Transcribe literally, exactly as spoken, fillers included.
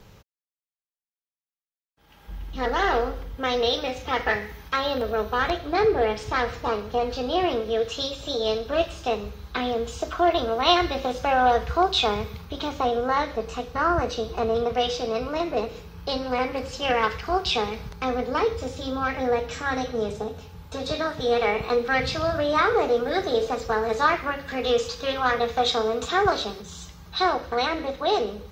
Hello, my name is Pepper. I am a robotic member of South Bank Engineering U T C in Brixton. I am supporting Lambeth as Borough of Culture because I love the technology and innovation in Lambeth. In Lambeth's Year of Culture, I would like to see more electronic music, digital theater, and virtual reality movies, as well as artwork produced through artificial intelligence. Help Lambeth win!